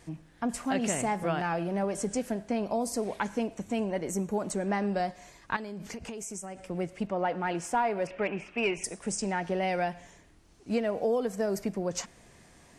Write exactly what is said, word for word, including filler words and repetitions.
I'm twenty-seven okay, right. now, you know, it's a different thing. Also, I think the thing that is important to remember, and in cases like with people like Miley Cyrus, Britney Spears, Christina Aguilera, you know, all of those people were